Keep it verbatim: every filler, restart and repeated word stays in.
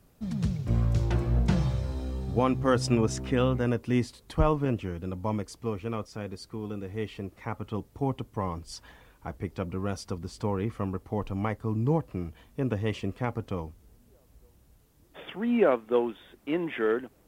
One person was killed and at least twelve injured in a bomb explosion outside a school in the Haitian capital, Port-au-Prince. I picked up the rest of the story from reporter Michael Norton in the Haitian capital. Three of those injured